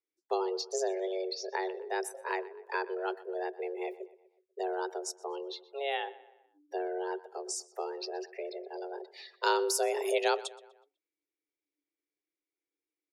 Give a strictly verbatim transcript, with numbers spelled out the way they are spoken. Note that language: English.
Sponge doesn't really just. I that's I I've been rocking with that name heavy. The Wrath of Sponge. Yeah. The Wrath of Sponge. That's creative. I love that. Um. So yeah, he dropped